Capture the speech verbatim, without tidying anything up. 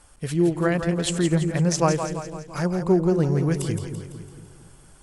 If you will grant him his freedom and his life, I will go willingly with you.